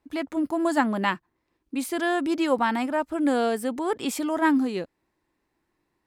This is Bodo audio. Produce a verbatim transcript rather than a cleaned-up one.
प्लेटफर्मखौ मोजां मोना। बिसोरो भिडिअ' बानायग्राफोरनो जोबोद एसेल' रां होयो।